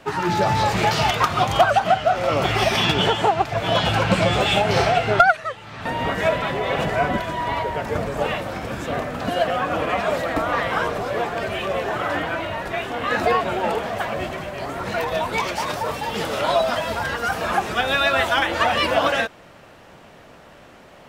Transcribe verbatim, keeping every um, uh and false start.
Wait, wait, wait, wait. All right, all right.